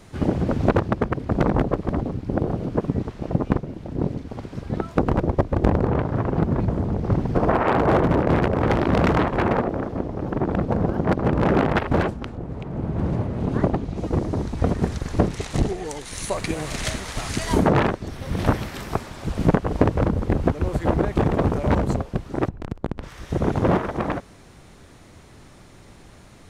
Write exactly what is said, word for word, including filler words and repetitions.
Fucking. Men de ska ju mäcka på det här också.